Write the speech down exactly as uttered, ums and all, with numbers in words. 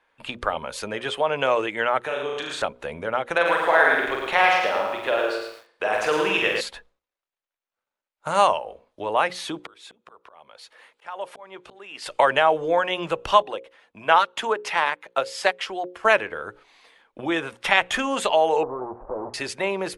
pinky promise, and they just want to know that you're not going to go do something. They're not going to require you to put cash down because that's elitist. Oh, well, I super, super promise. California police are now warning the public not to attack a sexual predator with tattoos all over his face. His name is